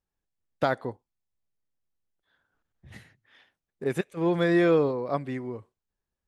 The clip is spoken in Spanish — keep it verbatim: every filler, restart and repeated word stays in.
Taco. Ese estuvo medio ambiguo.